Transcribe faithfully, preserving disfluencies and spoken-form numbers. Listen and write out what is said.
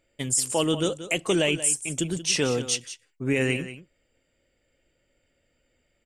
follow the acolytes into the church wearing